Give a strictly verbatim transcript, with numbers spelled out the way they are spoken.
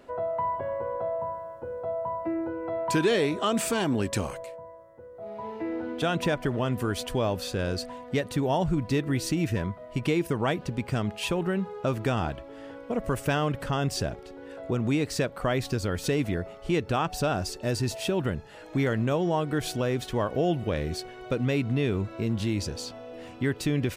Today on Family Talk. John chapter one verse twelve says, "Yet to all who did receive him, he gave the right to become children of God." What a profound concept. When we accept Christ as our Savior, he adopts us as his children. We are no longer slaves to our old ways, but made new in Jesus. You're tuned to